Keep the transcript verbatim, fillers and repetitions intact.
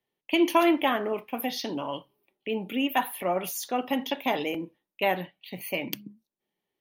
Cyn troi'n ganwr proffesiynol, bu'n brifathro'r Ysgol Pentre Celyn ger Rhuthun.